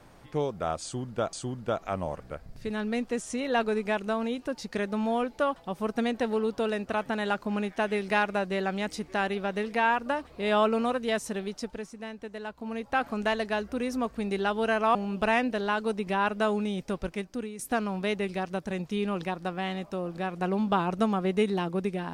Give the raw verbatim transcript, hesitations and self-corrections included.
Da sud, sud a nord. Finalmente sì, il lago di Garda Unito, ci credo molto. Ho fortemente voluto l'entrata nella comunità del Garda della mia città Riva del Garda e ho l'onore di essere vicepresidente della comunità con delega al turismo, quindi lavorerò un brand Lago di Garda Unito, perché il turista non vede il Garda Trentino, il Garda Veneto, il Garda Lombardo, ma vede il lago di Garda.